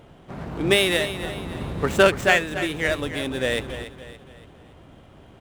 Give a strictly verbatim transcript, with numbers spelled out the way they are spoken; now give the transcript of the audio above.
We made it. We're so excited to be here at Lagoon today.